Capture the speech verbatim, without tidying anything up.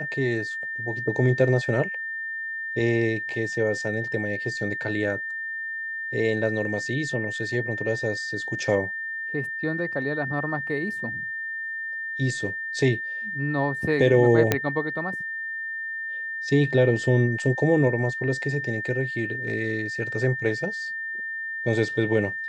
que es un poquito como internacional, eh, que se basa en el tema de gestión de calidad, eh, en las normas I S O, no sé si de pronto las has escuchado. Gestión de calidad de las normas que hizo. I S O, sí, No sé, ¿me puede pero explicar un poquito más? sí, claro, son, son como normas por las que se tienen que regir eh, ciertas empresas. Entonces, pues bueno.